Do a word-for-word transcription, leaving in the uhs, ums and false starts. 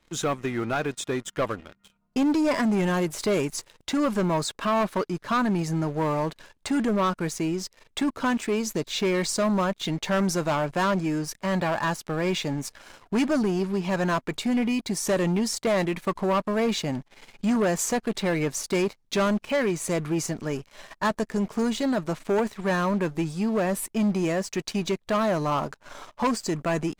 of the United States government. India and the United States, two of the most powerful economies in the world, two democracies, two countries that share so much in terms of our values and our aspirations, we believe we have an opportunity to set a new standard for cooperation, U S Secretary of State John Kerry said recently at the conclusion of the fourth round of the U S India Strategic Dialogue, hosted by the